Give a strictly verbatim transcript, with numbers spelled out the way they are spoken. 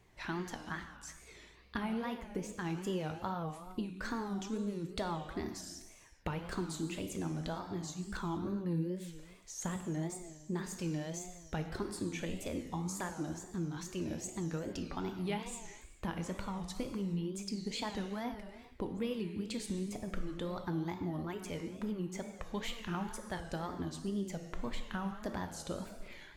Counterfacts. I like this idea of you can't remove darkness. By concentrating on the darkness, you can't remove sadness, nastiness. By concentrating on sadness and nastiness and going deep on it, yes, that is a part of it. We need to do the shadow work, but really we just need to open the door and let more light in. We need to push out that darkness. We need to push out the bad stuff.